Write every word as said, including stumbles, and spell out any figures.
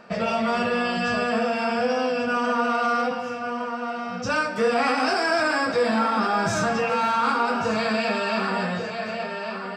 जग